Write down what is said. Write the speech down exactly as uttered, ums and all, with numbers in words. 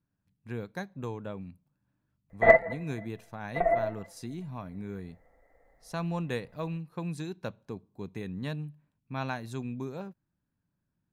rửa các đồ đồng. Vậy những người biệt phái và luật sĩ hỏi người: sao môn đệ ông không giữ tập tục của tiền nhân mà lại dùng bữa